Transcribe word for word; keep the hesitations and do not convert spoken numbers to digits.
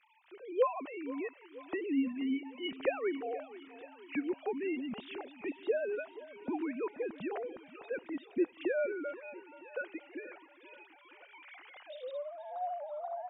C'est Lizzie et Carrie. Je vous promets une émission spéciale pour une occasion tout à fait spéciale. Ça c'est clair.